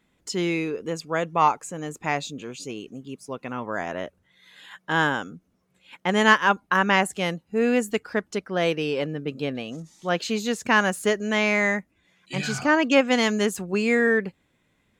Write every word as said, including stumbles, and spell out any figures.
to this red box in his passenger seat, and he keeps looking over at it. Um, and then I, I, I'm asking, who is the cryptic lady in the beginning? Like, she's just kind of sitting there, and yeah. she's kind of giving him this weird